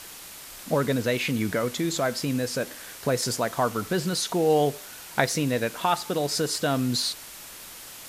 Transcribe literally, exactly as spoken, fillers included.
organization you go to. So I've seen this at places like Harvard Business School. I've seen it at hospital systems.